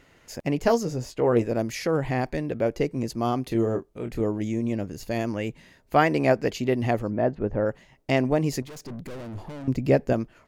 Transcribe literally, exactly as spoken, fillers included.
And he tells us a story that I'm sure happened about taking his mom to her to a reunion of his family, finding out that she didn't have her meds with her, and when he suggested going home to get them,